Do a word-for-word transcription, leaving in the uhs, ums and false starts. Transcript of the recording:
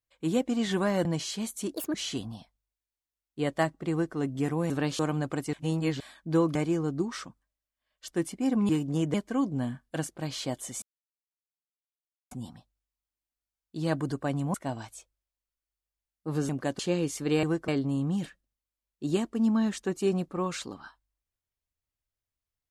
и я переживаю на счастье и смущение. Я так привыкла к героям, которым на протяжении долго дарила душу, что теперь мне дней да трудно распрощаться с ними. Я буду по нему тосковать. Взаимкачаясь в реальный мир, я понимаю, что тени прошлого